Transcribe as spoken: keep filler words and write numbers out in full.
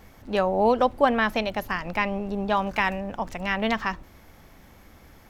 เดี๋ยวรบกวนมาเซ็นเอกสารการยินยอมการออกจากงานด้วยนะคะ